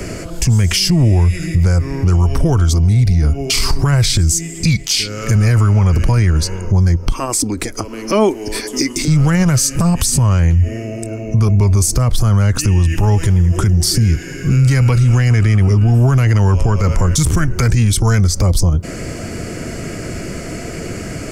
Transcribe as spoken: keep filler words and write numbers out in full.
to make sure that the reporters, the media, trashes each and every one of the players when they possibly can. Oh, it, he ran a stop sign, the, but the stop sign actually was broken and you couldn't see it. Yeah, but he ran it anyway. We're not going to report that part. Just print that he ran a stop sign.